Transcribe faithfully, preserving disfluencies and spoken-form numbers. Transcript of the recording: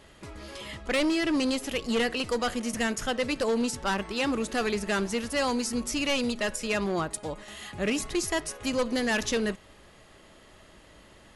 პრემიერ-მინისტრ ირაკლი კობახიძის განცხადებით ომის პარტიამ რუსთაველის გამზირზე ომის მცირე იმიტაცია მოაწყო. რისთვისაც ცდილობდნენ არჩევნებს